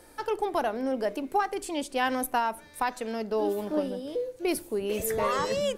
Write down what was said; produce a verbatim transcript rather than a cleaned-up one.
Dacă îl cumpărăm, nu-l gătim, poate cine știe, anul ăsta facem noi două un biscuiți. Biscuiți.